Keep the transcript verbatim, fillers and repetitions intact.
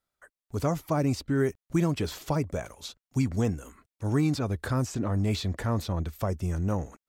With our fighting spirit, we don't just fight battles, we win them. Marines are the constant our nation counts on to fight the unknown.